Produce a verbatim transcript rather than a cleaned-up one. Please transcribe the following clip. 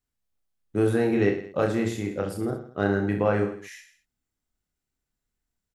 Göz rengiyle acı eşiği arasında aynen bir bağ yokmuş.